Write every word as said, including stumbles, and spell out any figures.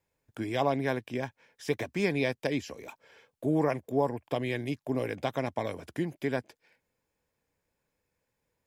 Näkyi jalanjälkiä, sekä pieniä että isoja. Kuuran kuoruttamien ikkunoiden takana paloivat kynttilät.